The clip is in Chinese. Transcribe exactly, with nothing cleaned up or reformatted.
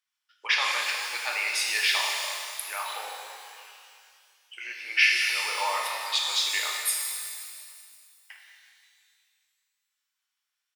我上班之后跟他联系也少了，然后就是平时可能会偶尔发发消息这样子。